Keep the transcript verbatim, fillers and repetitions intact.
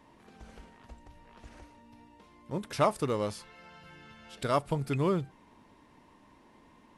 Und geschafft oder was? Strafpunkte null.